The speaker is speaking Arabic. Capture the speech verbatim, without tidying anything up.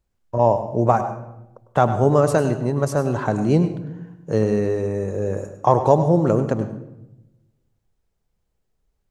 اه وبعد. طب هما مثلا الاتنين مثلا اللي حالين، آه، ارقامهم لو انت بت...